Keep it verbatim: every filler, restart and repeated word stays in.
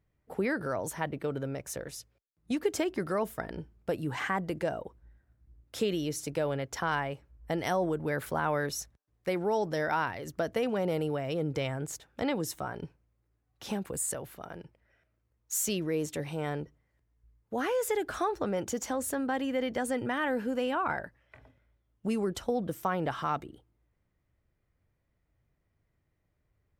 Queer girls had to go to the mixers. You could take your girlfriend, but you had to go. Katie used to go in a tie, and Elle would wear flowers. They rolled their eyes, but they went anyway and danced, and it was fun. Camp was so fun. C raised her hand. Why is it a compliment to tell somebody that it doesn't matter who they are? We were told to find a hobby.